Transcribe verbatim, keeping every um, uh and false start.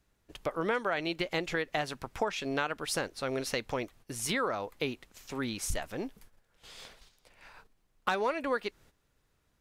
But remember, I need to enter it as a proportion, not a percent. So I'm going to say zero point zero eight three seven. I wanted to work it